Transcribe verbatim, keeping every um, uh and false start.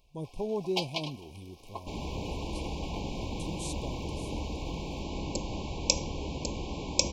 My poor dear Handel, he replied, two stars.